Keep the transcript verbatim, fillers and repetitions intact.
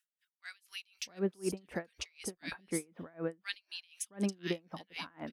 where I was leading trips, where I was leading trips to different countries, where I was running meetings, running meetings all the time,